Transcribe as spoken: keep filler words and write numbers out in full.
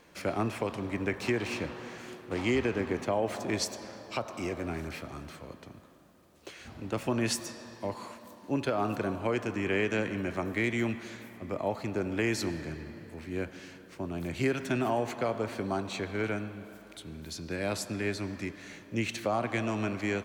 Verantwortung in der Kirche, weil jeder, der getauft ist, hat irgendeine Verantwortung. Und davon ist auch unter anderem heute die Rede im Evangelium, aber auch in den Lesungen, wo wir von einer Hirtenaufgabe für manche hören, zumindest in der ersten Lesung, die nicht wahrgenommen wird.